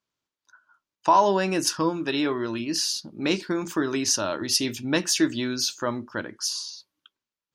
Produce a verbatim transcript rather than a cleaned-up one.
Following its home video release, "Make Room for Lisa" received mixed reviews from critics.